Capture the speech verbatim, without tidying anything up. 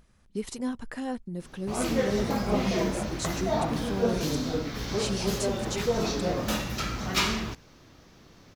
Lifting up a curtain of closely woven vines which drooped before it, she entered the chapel door.